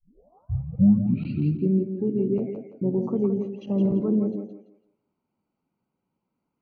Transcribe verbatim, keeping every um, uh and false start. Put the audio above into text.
bw'imikurire mu gukora ibishushanyo mbonera